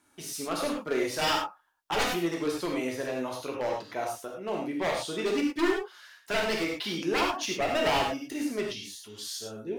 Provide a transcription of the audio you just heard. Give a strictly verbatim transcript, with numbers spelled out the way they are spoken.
sorpresa alla fine di questo mese nel nostro podcast. Non vi posso dire di più, tranne che Killa ci parlerà di Trismegistus, di